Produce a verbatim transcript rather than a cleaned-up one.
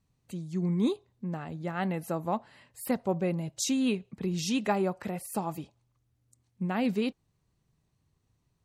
Ti juni na Janezovo se po Benečiji prižigajo kresovi. Največ